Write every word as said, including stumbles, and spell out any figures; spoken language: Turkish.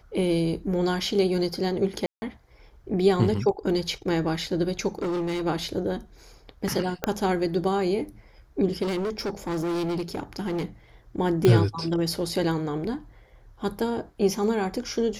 e, monarşiyle yönetilen ülkeler bir Hı anda hı. çok öne çıkmaya başladı ve çok övülmeye başladı. Mesela Katar ve Dubai ülkelerinde çok fazla yenilik yaptı. Hani maddi Evet. anlamda ve sosyal anlamda. Hatta insanlar artık şunu